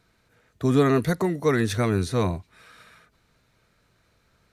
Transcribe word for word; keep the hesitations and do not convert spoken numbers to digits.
도전하는 패권 국가를 인식하면서